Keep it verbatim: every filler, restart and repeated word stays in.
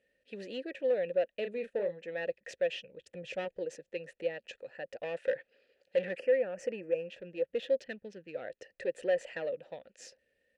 He was eager to learn about every form of dramatic expression which the metropolis of things theatrical had to offer, and her curiosity ranged from the official temples of the art to its less hallowed haunts.